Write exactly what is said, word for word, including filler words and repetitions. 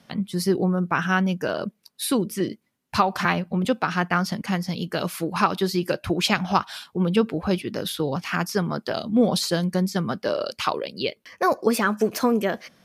就是我们把它那个数字抛开，我们就把它当成看成一个符号，就是一个图像化，我们就不会觉得说它这么的陌生跟这么的讨人厌。那我想要补充一个，